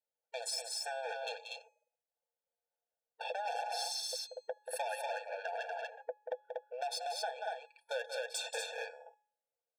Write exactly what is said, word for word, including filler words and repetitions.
Plus five nine nine must make thirty-two.